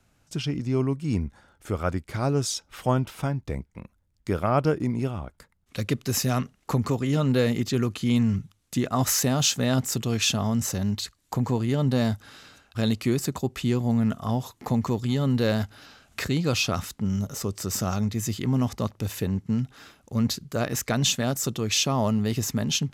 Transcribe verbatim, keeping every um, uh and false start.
Ideologien, für radikales Freund-Feind-Denken, gerade im Irak. Da gibt es ja konkurrierende Ideologien, die auch sehr schwer zu durchschauen sind. Konkurrierende religiöse Gruppierungen, auch konkurrierende Kriegerschaften sozusagen, die sich immer noch dort befinden. Und da ist ganz schwer zu durchschauen, welches Menschen